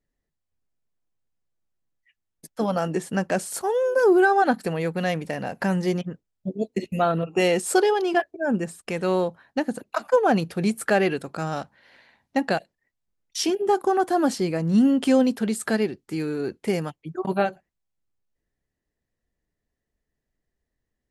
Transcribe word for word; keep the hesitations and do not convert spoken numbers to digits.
そうなんです。なんか、そんな恨まなくてもよくないみたいな感じに思ってしまうので、それは苦手なんですけど、なんか悪魔に取り憑かれるとか、なんか、死んだ子の魂が人形に取り憑かれるっていうテーマ、動画